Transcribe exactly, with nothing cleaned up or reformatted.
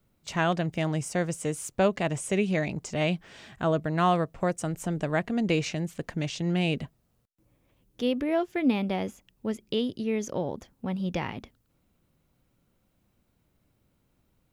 Child and Family Services spoke at a city hearing today. Ella Bernal reports on some of the recommendations the commission made. Gabriel Fernandez was eight years old when he died.